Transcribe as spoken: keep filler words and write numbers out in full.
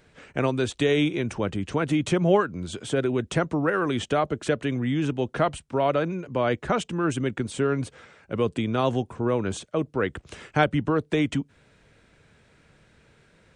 And on this day in twenty twenty, Tim Hortons said it would temporarily stop accepting reusable cups brought in by customers amid concerns about the novel coronavirus outbreak. Happy birthday to